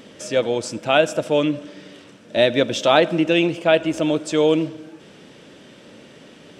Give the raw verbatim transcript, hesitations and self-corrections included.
Sehr großen Teils davon. Wir bestreiten die Dringlichkeit dieser Motion.